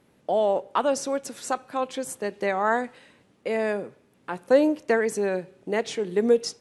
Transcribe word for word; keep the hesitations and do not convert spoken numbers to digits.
all other sorts of subcultures that there are, uh, I think there is a natural limit